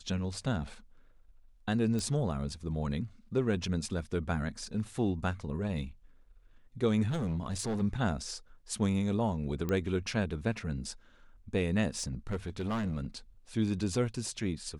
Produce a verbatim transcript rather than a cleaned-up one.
General Staff, and in the small hours of the morning the regiments left their barracks in full battle array. Going home, I saw them pass, swinging along with the regular tread of veterans, bayonets in perfect alignment, through the deserted streets of